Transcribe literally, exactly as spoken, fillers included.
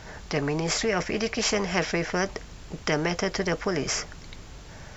The Ministry of Education have referred the matter to the police.